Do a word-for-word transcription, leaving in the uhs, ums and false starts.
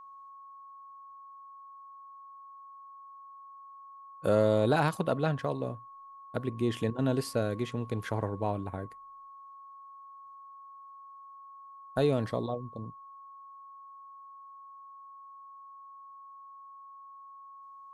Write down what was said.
أه لا، هاخد قبلها ان شاء الله، قبل الجيش، لان انا لسه جيشي ممكن في شهر أربعة ولا حاجة. ايوه ان شاء الله ممكن.